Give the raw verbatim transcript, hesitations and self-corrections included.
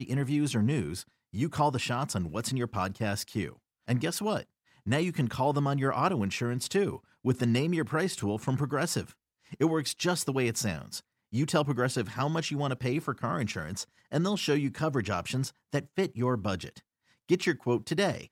interviews or news, you call the shots on what's in your podcast queue. And guess what? Now you can call them on your auto insurance too with the Name Your Price tool from Progressive. It works just the way it sounds. You tell Progressive how much you want to pay for car insurance, and they'll show you coverage options that fit your budget. Get your quote today